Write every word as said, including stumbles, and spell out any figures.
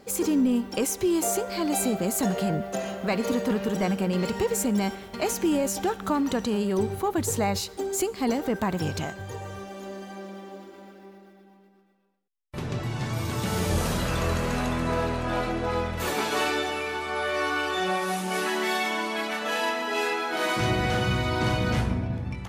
සිරින්නේ S B S Sinhala සේවය සමගින් වැඩිදුර තොරතුරු දැන ගැනීමට පිවිසන්න s b s dot com dot a u forward slash Sinhala web අඩවියට.